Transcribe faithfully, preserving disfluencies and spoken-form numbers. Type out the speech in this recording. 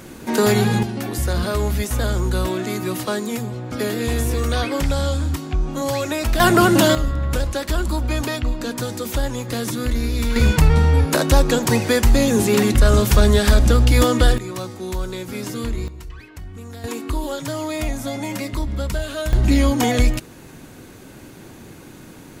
Tori, usahau visanga ulivyofanyiwa. Eh, si unaona muonekano na nataka kupembe kukatoto fani kazuri. Nataka kupe penzi litalofanya hata ukiwa mbali wakuone vizuri. Ningalikuwa na uwezo ningekupa bahari umiliki.